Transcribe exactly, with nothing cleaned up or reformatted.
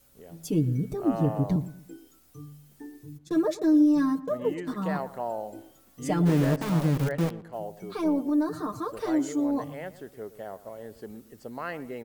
却一动也不动。什么声音啊，这么吵！小母牛大声地说：“害我不能好好看书。”